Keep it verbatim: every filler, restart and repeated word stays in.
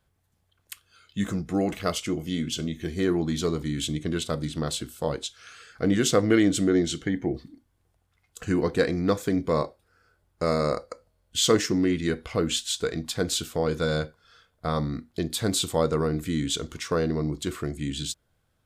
you can broadcast your views and you can hear all these other views and you can just have these massive fights. And you just have millions and millions of people who are getting nothing but uh, social media posts that intensify their um, intensify their own views and portray anyone with differing views as